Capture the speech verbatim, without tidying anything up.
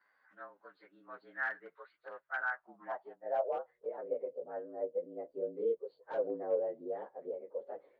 no conseguimos llenar depósitos para acumulación del agua, eh, habría que tomar una determinación de, pues, alguna hora al día habría que cortar.